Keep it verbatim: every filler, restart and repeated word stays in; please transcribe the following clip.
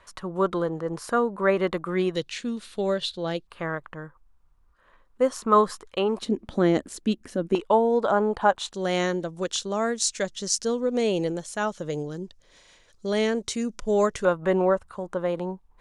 to woodland in so great a degree the true forest-like character. This most ancient plant speaks of the old untouched land of which large stretches still remain in the south of England, land too poor to have been worth cultivating,